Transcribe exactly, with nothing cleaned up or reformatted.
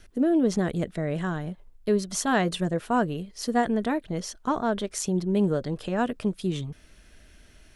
The moon was not yet very high. It was besides rather foggy, so that in the darkness all objects seemed mingled in chaotic confusion.